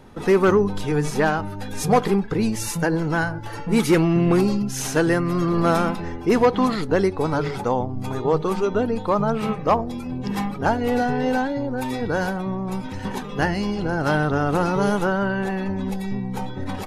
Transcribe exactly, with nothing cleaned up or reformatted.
Ты в руки взяв, смотрим пристально, видим мысленно. И вот уж далеко наш дом, и вот уже далеко наш дом. Дай-дай-дай-дай-дай, дай-дай-дай-дай-дай.